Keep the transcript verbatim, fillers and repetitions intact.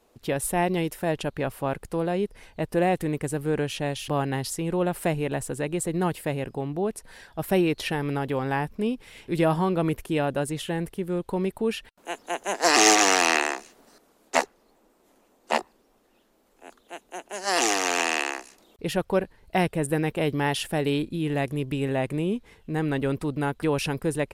a szárnyait, felcsapja a farktollait, ettől eltűnik ez a vöröses, barnás szín róla, fehér lesz az egész, egy nagy fehér gombóc, a fejét sem nagyon látni. Ugye a hang, amit kiad, az is rendkívül komikus. És akkor elkezdenek egymás felé illegni, billegni, nem nagyon tudnak gyorsan közlekedni.